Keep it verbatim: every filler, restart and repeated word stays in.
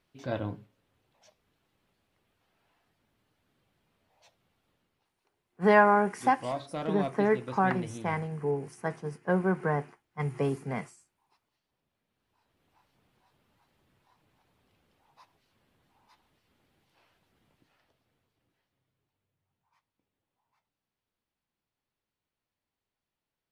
ficaram. There are exceptions to the third-party standing rules such as overbreadth and vagueness.